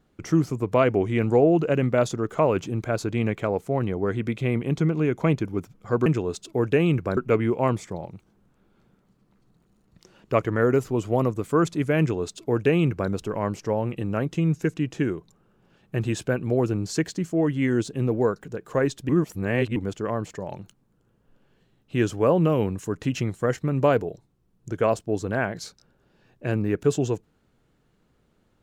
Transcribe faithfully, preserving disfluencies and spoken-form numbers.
the truth of the Bible, he enrolled at Ambassador College in Pasadena, California, where he became intimately acquainted with Herbert evangelists ordained by W. Armstrong. Doctor Meredith was one of the first evangelists ordained by Mister Armstrong in nineteen fifty-two, and he spent more than sixty-four years in the work that Christ began through Mister Armstrong. He is well known for teaching freshman Bible, the Gospels and Acts, and the epistles of